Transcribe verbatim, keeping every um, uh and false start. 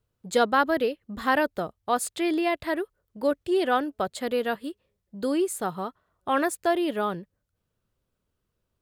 ଜବାବରେ ଭାରତ ଅଷ୍ଟ୍ରେଲିଆଠାରୁ ଗୋଟିଏ ରନ୍ ପଛରେ ରହି ଦୁଇଶହ ଅଣସ୍ତରି ରନ୍